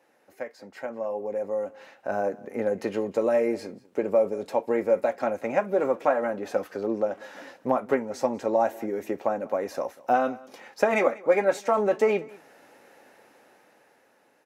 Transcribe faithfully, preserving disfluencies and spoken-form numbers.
effects, some tremolo or whatever, uh, you know, digital delays, a bit of over-the-top reverb, that kind of thing. Have a bit of a play around yourself, because it uh, might bring the song to life for you if you're playing it by yourself. Um, so anyway, we're going to strum the D